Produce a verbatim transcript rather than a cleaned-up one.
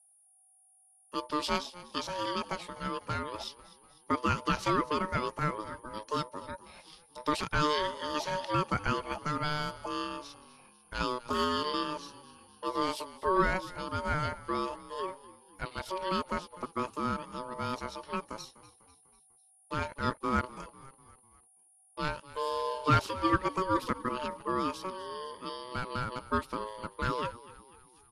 Entonces, esas islitas son habitables. Pues ya, ya se volvieron habitables con el tiempo, ¿no? Entonces, hay, en esas islitas hay restaurantes, hay hoteles, entonces tú vas a nadar, puedes ir a las islitas y te puedes quedar en una de esas islitas. Ya, a quedarte. Ya, y ya si lo que te gusta, por ejemplo, es el, la, la, la costa, la playa.